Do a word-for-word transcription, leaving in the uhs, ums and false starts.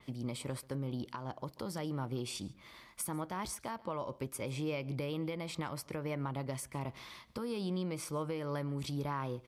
ví než roztomilý, ale o to zajímavější. Samotářská poloopice žije kde jinde než na ostrově Madagaskar. To je jinými slovy lemuří ráj.